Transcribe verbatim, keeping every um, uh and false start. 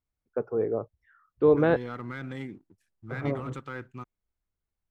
दिक्कत होएगा। तो मैं, अरे यार मैं नहीं, मैं नहीं खाना हाँ चाहता इतना।